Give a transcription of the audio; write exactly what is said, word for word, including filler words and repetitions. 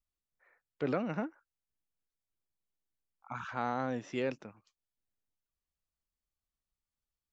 Perdón, ajá. Ajá, es cierto.